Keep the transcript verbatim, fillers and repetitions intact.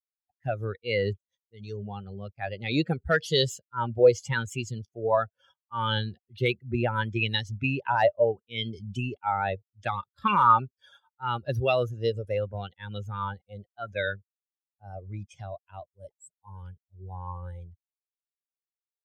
cover is, then you'll want to look at it. Now, you can purchase um, Boys Town Season four on Jake Biondi, and that's B I O N D I dot com, um, as well as it is available on Amazon and other uh, retail outlets online.